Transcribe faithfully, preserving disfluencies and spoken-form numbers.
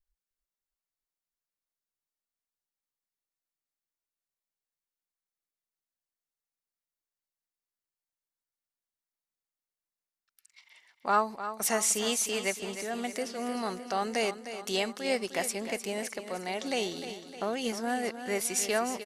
Wow, o sea, sí, sí, definitivamente es un montón de tiempo y dedicación que tienes que ponerle y, uy, es una de- decisión